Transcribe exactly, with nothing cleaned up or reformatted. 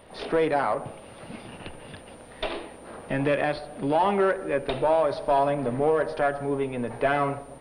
straight out, and that as longer that the ball is falling, the more it starts moving in the down